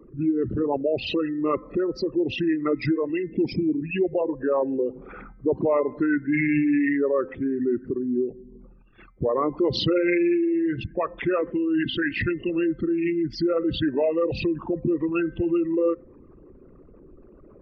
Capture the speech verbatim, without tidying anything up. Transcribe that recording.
Viene la mossa in terza corsia in aggiramento su Rio Bargal da parte di Rachele Trio. quarantasei spaccato i seicento metri iniziali, si va verso il completamento del